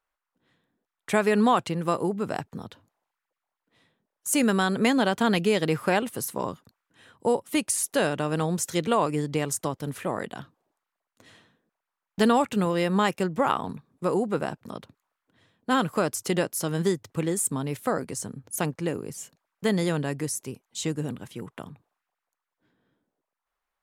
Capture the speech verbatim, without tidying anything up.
Travion Martin var obeväpnad. Zimmerman menade att han agerade i självförsvar och fick stöd av en omstridd lag i delstaten Florida. Den artonårige Michael Brown var obeväpnad när han sköts till döds av en vit polisman i Ferguson, Saint Louis, den nionde augusti tjugohundrafjorton.